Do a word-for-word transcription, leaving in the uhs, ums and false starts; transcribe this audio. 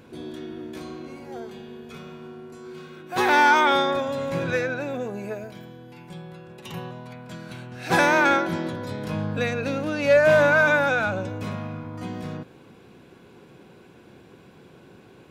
Hallelujah. Hallelujah.